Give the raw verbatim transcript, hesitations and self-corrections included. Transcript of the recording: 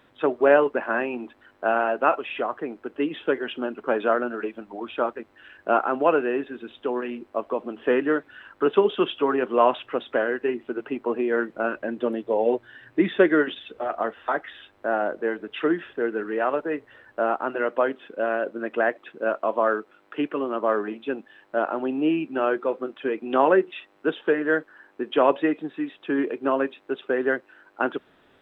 so well behind. Uh, that was shocking, but these figures from Enterprise Ireland are even more shocking. Uh, and what it is is a story of government failure, but it's also a story of lost prosperity for the people here uh, in Donegal. These figures uh, are facts, uh, they're the truth, they're the reality, uh, and they're about uh, the neglect uh, of our people and of our region. Uh, and we need now government to acknowledge this failure, the jobs agencies to acknowledge this failure, and to